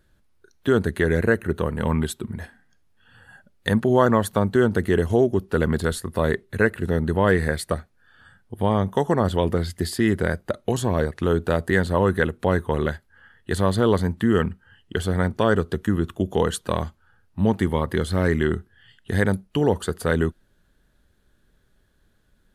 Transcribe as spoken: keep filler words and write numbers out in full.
Työntekijöiden rekrytoinnin onnistuminen. En puhu ainoastaan työntekijöiden houkuttelemisesta tai rekrytointivaiheesta, vaan kokonaisvaltaisesti siitä, että osaajat löytää tiensä oikeille paikoille ja saa sellaisen työn, jossa hänen taidot ja kyvyt kukoistaa, motivaatio säilyy ja heidän tulokset säilyy.